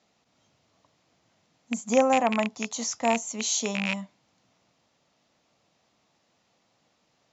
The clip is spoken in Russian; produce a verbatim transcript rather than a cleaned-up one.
сделай романтическое освещение